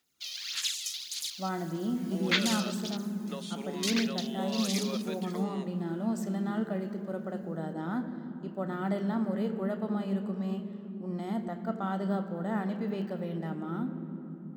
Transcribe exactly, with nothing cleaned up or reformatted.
வானதி, இது என்ன அவசரம்? அப்படியே நீ கட்டாயம் ஊருக்கு போகணும் அப்படின்னாலும் சில நாள் கழித்து புறப்படக்கூடாதா? இப்போ நாடெல்லாம் ஒரே குழப்பமாக இருக்குமே. உன்னை தக்க பாதுகாப்போடு அனுப்பி வைக்க வேண்டாமா?